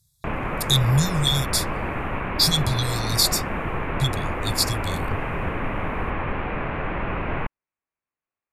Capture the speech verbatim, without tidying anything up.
And new right Trump loyalist people like Steve Bannon.